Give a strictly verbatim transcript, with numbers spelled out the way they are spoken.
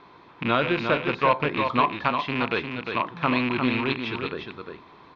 Notice that the dropper is not touching the beak, it's not coming within reach of the beak.